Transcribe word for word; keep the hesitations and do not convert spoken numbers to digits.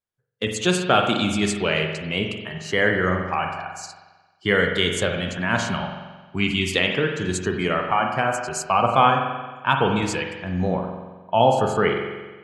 It's just about the easiest way to make and share your own podcast. Here at Gate seven International, we've used Anchor to distribute our podcast to Spotify, Apple Music, and more, all for free.